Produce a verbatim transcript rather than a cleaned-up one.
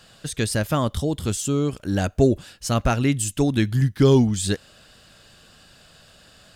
ce que ça fait entre autres sur la peau, sans parler du taux de glucose.